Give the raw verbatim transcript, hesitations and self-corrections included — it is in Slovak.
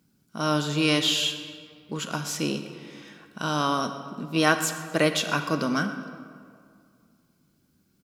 žiješ už asi viac preč ako doma?